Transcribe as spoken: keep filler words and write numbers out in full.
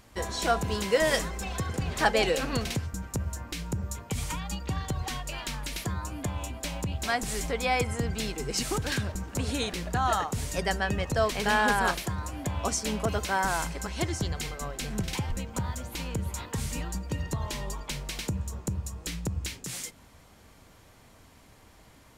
ショッピング、食べる、うん、まずとりあえずビールでしょビールと枝豆とかおしんことか結構ヘルシーなものが多いね、